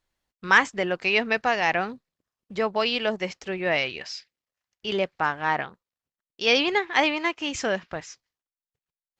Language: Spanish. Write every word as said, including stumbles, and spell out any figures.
más de lo que ellos me pagaron, yo voy y los destruyo a ellos. Y le pagaron. Y adivina, adivina qué hizo después.